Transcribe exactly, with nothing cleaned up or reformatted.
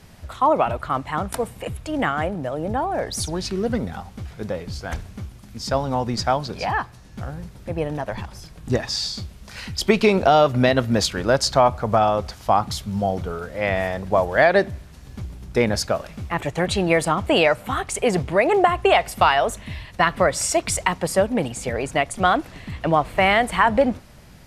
Colorado compound for fifty-nine million dollars. So where's he living now, the days then? He's selling all these houses. Yeah. All right. Maybe in another house. Yes. Speaking of men of mystery, let's talk about Fox Mulder. And while we're at it, Dana Scully. After thirteen years off the air, Fox is bringing back the X-Files, back for a six-episode miniseries next month. And while fans have been